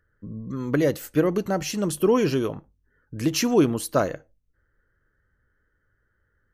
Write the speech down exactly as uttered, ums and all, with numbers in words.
Блядь, в первобытно-общинном строе живем? Для чего ему стая?